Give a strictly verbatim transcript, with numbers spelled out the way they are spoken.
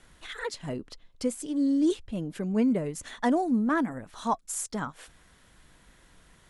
He had hoped to see leaping from windows and all manner of hot stuff.